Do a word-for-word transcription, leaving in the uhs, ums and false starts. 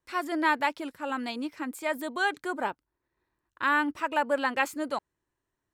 खाजोना दाखिल खालामनायनि खान्थिया जोबोद गोब्राब! आं फाग्ला बोरलांगासिनो दं!